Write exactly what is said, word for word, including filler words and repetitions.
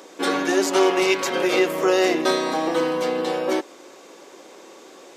There's no need to be afraid.